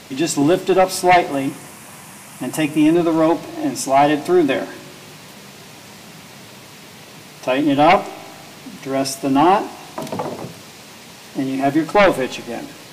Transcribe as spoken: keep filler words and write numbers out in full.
You just lift it up slightly and take the end of the rope and slide it through there. Tighten it up, dress the knot, and you have your clove hitch again.